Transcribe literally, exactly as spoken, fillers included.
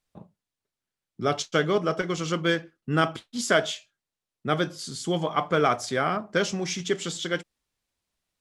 Dlaczego? Dlatego, że żeby napisać nawet słowo apelacja, też musicie przestrzegać